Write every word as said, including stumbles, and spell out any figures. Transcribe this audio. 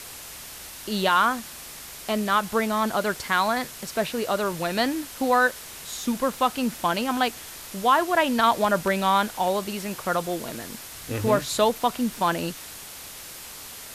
yeah, and not bring on other talent, especially other women who are super fucking funny. I'm like, why would I not want to bring on all of these incredible women mm-hmm. who are so fucking funny?